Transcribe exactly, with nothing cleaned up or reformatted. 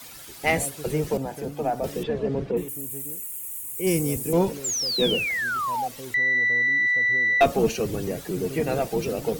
Ezt az információt továbbadta és ezzel mondta, hogy én Nyitro, jövök. Apósod mondják küldött. Jön az apósod, akkor